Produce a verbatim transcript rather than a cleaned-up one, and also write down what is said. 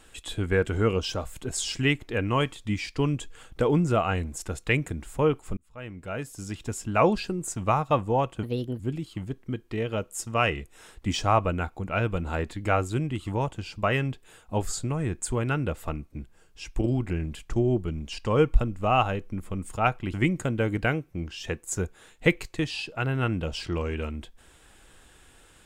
Werte Hörerschaft, es schlägt erneut die Stund, da unsereins, das denkend Volk von freiem Geiste, sich des Lauschens wahrer Worte wegen willig widmet, derer zwei, die Schabernack und Albernheit, gar sündig Worte speiend, aufs Neue zueinander fanden, sprudelnd, tobend, stolpernd Wahrheiten von fraglich winkernder Gedankenschätze, hektisch aneinander schleudernd.